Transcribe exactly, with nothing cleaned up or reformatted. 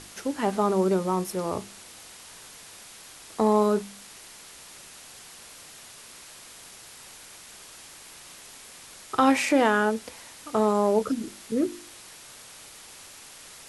初排放的我有点忘记了。呃，啊，是呀，呃，我可能，嗯。